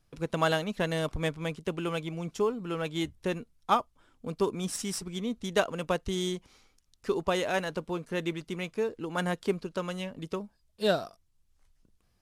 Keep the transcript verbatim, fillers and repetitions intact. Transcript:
Kata malang ni kerana pemain-pemain kita belum lagi muncul, belum lagi turn up untuk misi sebegini, tidak menepati keupayaan ataupun kredibiliti mereka. Luqman Hakim terutamanya, Dito? Ya,